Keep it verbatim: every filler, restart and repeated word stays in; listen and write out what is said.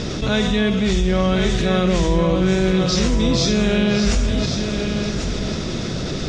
اگه بیای قراره چی میشه؟